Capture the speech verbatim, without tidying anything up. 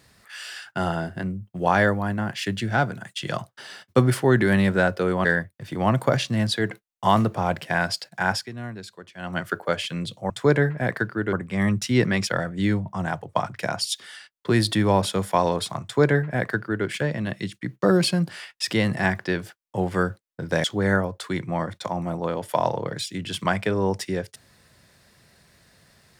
Uh, and why or why not should you have an I G L? But before we do any of that, though, we wonder if you want a question answered on the podcast, ask it in our Discord channel, meant for questions, or Twitter at KirkRudo, or to guarantee it makes our review on Apple Podcasts. Please do also follow us on Twitter at KirkRudoShay and at H B Burson. It's getting active over there. I swear I'll tweet more to all my loyal followers. You just might get a little T F T.